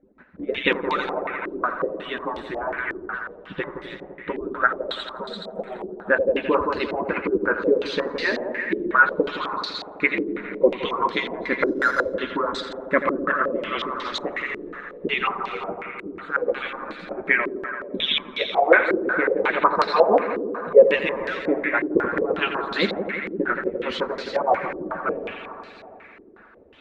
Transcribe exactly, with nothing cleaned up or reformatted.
de cuerpo de interpretación seria y más cosas que con todo lo que se trata de películas que aparecen en los libros y no pero y ahora que ha pasado algo ya tenemos que el actor que va a hacer los seis que no se llama